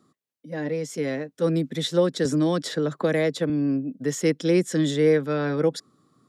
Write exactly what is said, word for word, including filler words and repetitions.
Ja, res je. To ni prišlo čez noč. Lahko rečem, deset let sem že v Evrops